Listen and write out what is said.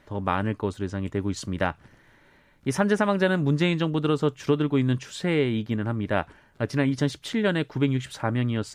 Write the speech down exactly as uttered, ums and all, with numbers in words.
더 많을 것으로 예상이 되고 있습니다. 이 산재 사망자는 문재인 정부 들어서 줄어들고 있는 추세이기는 합니다. 지난 이천십칠 년에 구백육십사 명이었습니다.